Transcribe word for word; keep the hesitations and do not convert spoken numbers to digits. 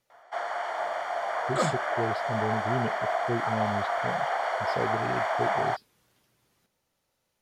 This took place under an agreement with Freightliner Point, Consolidated Freightways.